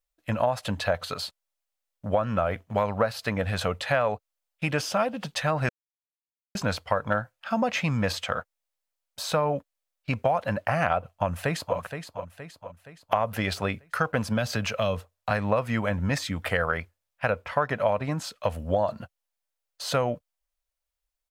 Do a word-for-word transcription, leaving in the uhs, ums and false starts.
in Austin, Texas. One night, while resting in his hotel, he decided to tell his business partner how much he missed her. So, he bought an ad on Facebook. On Facebook, Facebook, Facebook. Obviously, Kirpin's message of, "I love you and miss you, Carrie," had a target audience of one. So,